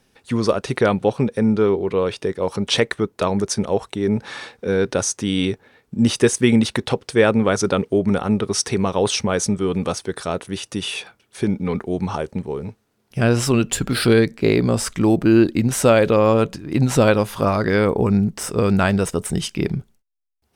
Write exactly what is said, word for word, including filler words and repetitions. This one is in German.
User-Artikel am Wochenende oder ich denke auch ein Check wird, darum wird es ihnen auch gehen, äh, dass die nicht deswegen nicht getoppt werden, weil sie dann oben ein anderes Thema rausschmeißen würden, was wir gerade wichtig finden und oben halten wollen. Ja, das ist so eine typische Gamers Global Insider, Insider-Frage und äh, nein, das wird es nicht geben.